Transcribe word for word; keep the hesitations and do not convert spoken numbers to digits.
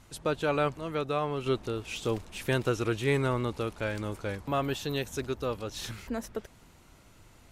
spać, ale no wiadomo, że też są święta z rodziną, no to okej, okay, no okej. Okay. Mamy się nie chce gotować. Na spotkaniu